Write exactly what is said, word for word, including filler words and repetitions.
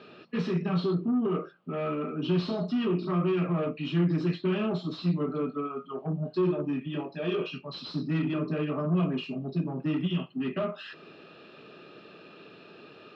Et c'est d'un seul coup, euh, j'ai senti au travers, euh, puis j'ai eu des expériences aussi moi, de, de, de remonter dans des vies antérieures. Je ne sais pas si c'est des vies antérieures à moi, mais je suis remonté dans des vies en tous les cas.